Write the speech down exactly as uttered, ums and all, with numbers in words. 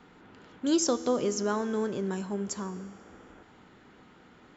Mee Soto IS Well known in My Hometown